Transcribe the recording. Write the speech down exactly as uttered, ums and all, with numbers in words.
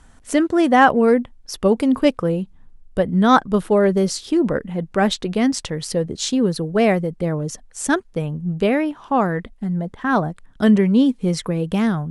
Simply that word, spoken quickly, but not before this Hubert had brushed against her so that she was aware that there was something very hard and metallic underneath his gray gown.